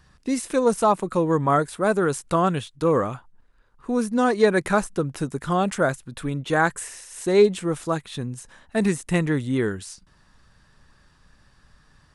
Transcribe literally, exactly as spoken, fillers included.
These philosophical remarks rather astonished Dora, who was not yet accustomed to the contrast between Jack's sage reflections and his tender years.